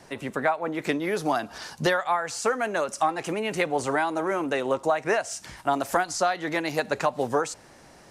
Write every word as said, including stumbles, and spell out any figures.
If you forgot one, you can use one. There are sermon notes on the communion tables around the room. They look like this. And on the front side, you're going to hit the couple verses.